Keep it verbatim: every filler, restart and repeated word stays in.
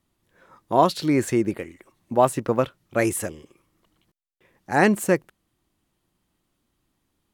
ஆஸ்திரேலிய செய்திகள் வாசிப்பவர் ரைசல். ஆன்சாக்